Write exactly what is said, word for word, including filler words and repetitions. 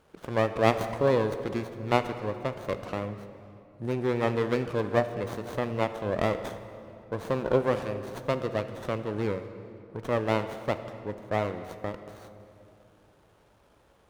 from our glass coils produced magical effects at times, lingering on the wrinkled roughness of some natural art, or some overhang suspended like a chandelier, which our lamps flecked with fiery sparks.